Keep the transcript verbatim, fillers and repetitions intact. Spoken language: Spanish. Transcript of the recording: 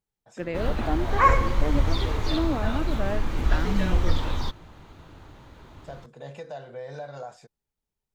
Creo tanto, no van a durar tanto. O sea, ¿tú crees que tal vez la relación